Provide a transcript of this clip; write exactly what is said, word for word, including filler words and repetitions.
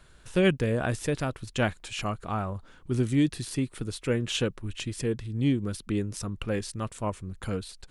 The third day I set out with Jack to Shark Isle, with a view to seek for the strange ship which he said he knew must be in some place not far from the coast.